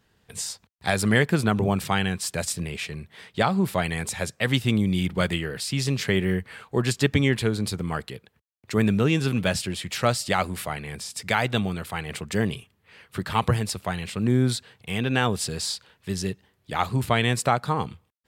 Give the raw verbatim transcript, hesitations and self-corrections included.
As America's number one finance destination, Yahoo Finance has everything you need, whether you're a seasoned trader or just dipping your toes into the market. Join the millions of investors who trust Yahoo Finance to guide them on their financial journey. For comprehensive financial news and analysis, visit yahoo finance dot com.